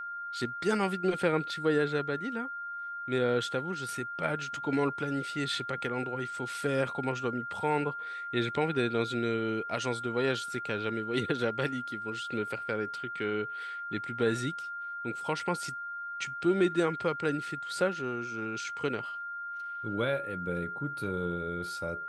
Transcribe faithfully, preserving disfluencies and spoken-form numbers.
J'ai bien envie de me faire un petit voyage à Bali là, mais euh, je t'avoue, je sais pas du tout comment le planifier, je sais pas quel endroit il faut faire, comment je dois m'y prendre, et j'ai pas envie d'aller dans une euh, agence de voyage, tu sais, qui a jamais voyagé à Bali, qui vont juste me faire faire les trucs euh, les plus basiques. Donc franchement, si tu peux m'aider un peu à planifier tout ça, je, je, je suis preneur. Ouais, et ben écoute, euh, ça